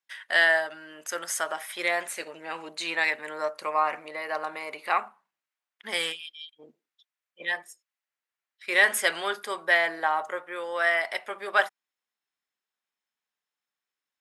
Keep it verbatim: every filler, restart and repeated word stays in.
Ehm, sono stata a Firenze con mia cugina che è venuta a trovarmi, lei dall'America. E Firenze, Firenze è molto bella, proprio, è, è proprio particolare.